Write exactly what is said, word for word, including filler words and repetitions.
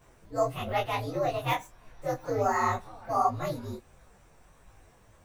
ลงแข่งรายการนี้ด้วยนะครับเจ้าตัวฟอร์มไม่ดี